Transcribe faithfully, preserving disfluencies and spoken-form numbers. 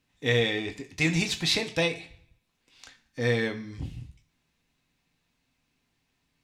Øh, det, det er en helt speciel dag. Øh,